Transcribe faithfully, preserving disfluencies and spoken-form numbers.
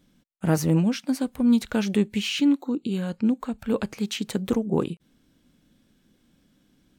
Разве можно запомнить каждую песчинку и одну каплю отличить от другой?